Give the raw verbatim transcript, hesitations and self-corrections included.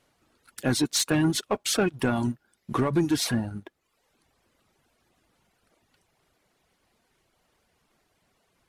as it stands upside down, grubbing the sand.